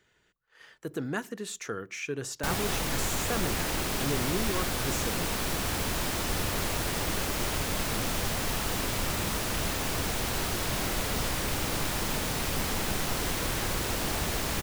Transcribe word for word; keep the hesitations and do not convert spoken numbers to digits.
that the Methodist Church should establish a seminary in the New York vicinity.